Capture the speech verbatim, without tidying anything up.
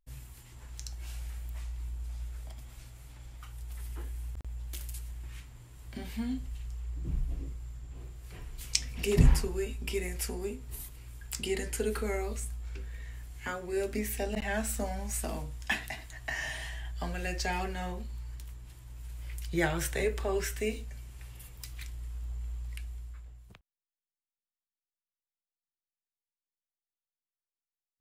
Mm-hmm. Get into it. Get into it. Get into the curls. I will be selling hair soon, so I'm gonna let y'all know. Y'all stay posted.